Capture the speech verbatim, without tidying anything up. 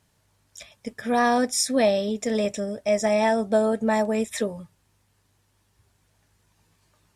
The crowd swayed a little as I elbowed my way through.